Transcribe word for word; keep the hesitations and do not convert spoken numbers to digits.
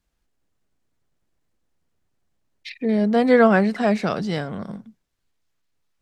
是，但这种还是太少见了。